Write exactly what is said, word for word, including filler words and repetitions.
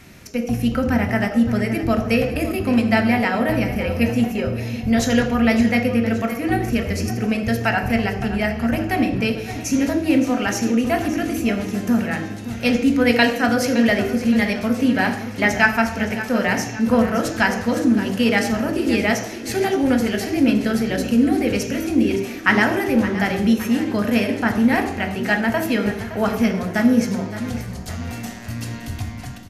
Específico para cada tipo de deporte es recomendable a la hora de hacer ejercicio, no solo por la ayuda que te proporcionan ciertos instrumentos para hacer la actividad correctamente, sino también por la seguridad y protección que otorgan. El tipo de calzado según la disciplina deportiva, las gafas protectoras, gorros, cascos, muñequeras o rodilleras son algunos de los elementos de los que no debes prescindir a la hora de montar en bici, correr, patinar, practicar natación o hacer montañismo.